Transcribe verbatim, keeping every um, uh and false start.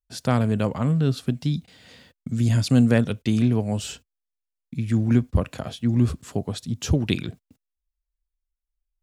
starter vi det op anderledes, fordi vi har simpelthen valgt at dele vores julepodcast, julefrokost, i to dele.